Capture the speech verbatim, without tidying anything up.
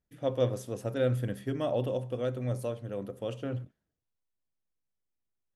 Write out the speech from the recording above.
Papa, was, was hat er denn für eine Firma? Autoaufbereitung, was darf ich mir darunter vorstellen?